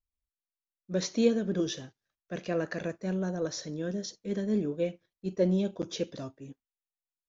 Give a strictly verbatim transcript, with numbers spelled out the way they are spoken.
Vestia de brusa, perquè la carretel·la de les senyores era de lloguer i tenia cotxer propi.